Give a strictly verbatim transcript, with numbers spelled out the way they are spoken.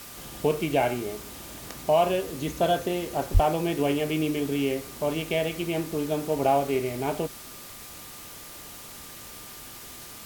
होती जा रही है। और जिस तरह से अस्पतालों में दवाइयाँ भी नहीं मिल रही है और ये कह रहे हैं कि भी हम टूरिज़्म को बढ़ावा दे रहे हैं, ना तो